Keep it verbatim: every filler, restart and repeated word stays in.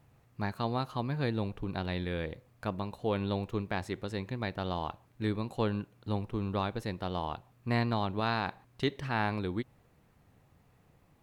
หมายความว่าเขาไม่เคยลงทุนอะไรเลยกับบางคนลงทุน แปดสิบเปอร์เซ็นต์ ขึ้นไปตลอดหรือบางคนลงทุน หนึ่งร้อยเปอร์เซ็นต์ ตลอดแน่นอนว่าทิศทางหรือวิ